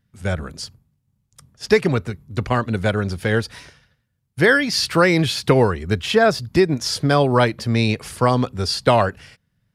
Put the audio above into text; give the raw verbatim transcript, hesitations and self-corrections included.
veterans. Sticking with the Department of Veterans Affairs, very strange story that just didn't smell right to me from the start.